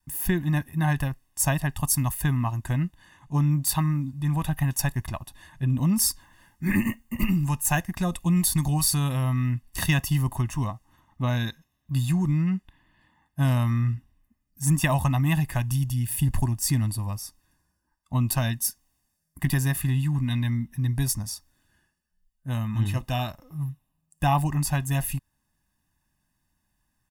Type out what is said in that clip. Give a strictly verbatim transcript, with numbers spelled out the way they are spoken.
Film, in der, innerhalb der Zeit halt trotzdem noch Filme machen können und haben, denen wurde halt keine Zeit geklaut. In uns wurde Zeit geklaut und eine große ähm, kreative Kultur, weil die Juden ähm, sind ja auch in Amerika die, die viel produzieren und sowas. Und halt, gibt ja sehr viele Juden in dem, in dem Business. Ähm, mhm. Und ich glaube, da, da wurde uns halt sehr viel